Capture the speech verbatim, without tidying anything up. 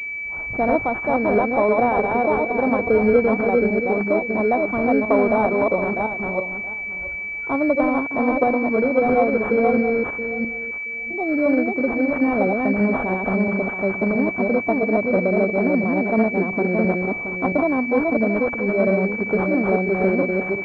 చాలా ఫస్ట్ நல்லா பவுடரா அரைச்சிட்டு அப்புறம் மற்ற இன்கிரிடியன்ஸ் எல்லாத்தையும் போட்டு நல்லா ஃபைனல் பவுடரா அரைச்சிக்கோங்க. அவ்வளோதான், நம்ம பருப்பு பொடி ரெடி ஆகிடுச்சு. இந்த வீடியோ உங்களுக்கு பிடிச்சிருந்துச்சுன்னா லைக் பண்ணுங்க, ஷேர் பண்ணுங்க, சப்ஸ்கிரைப் பண்ணுங்க. அப்படியே பக்கத்தில் இருக்கிற பெல் ஐக்கானை மறக்காம கிளிக் பண்ணுங்க. அப்போ தான் நான் போடுற நெக்ஸ்ட் வீடியோட நோட்டிஃபிகேஷன் உங்களை வந்து சேரும்.